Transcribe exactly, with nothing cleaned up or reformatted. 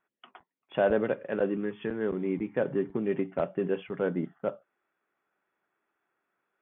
Celebre è la dimensione onirica di alcuni ritratti del surrealista.